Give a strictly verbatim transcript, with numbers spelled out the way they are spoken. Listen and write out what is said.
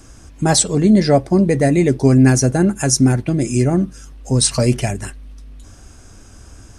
مسئولین ژاپن به دلیل گل نزدن از مردم ایران عذرخواهی کردند.